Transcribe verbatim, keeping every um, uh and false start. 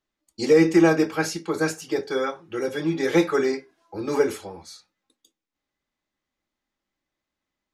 Il a été l'un des principaux instigateurs de la venue des Récollets en Nouvelle-France.